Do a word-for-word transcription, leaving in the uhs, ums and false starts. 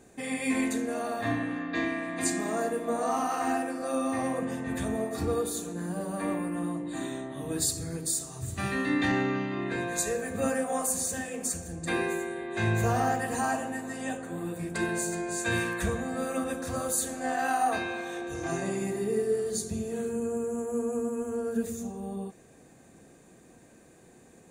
It's mine and mine alone. You come on closer now and I'll, I'll whisper it softly. Cause everybody wants to say something different. Find it hiding in the echo of your distance. Come a little bit closer now. The light is beautiful.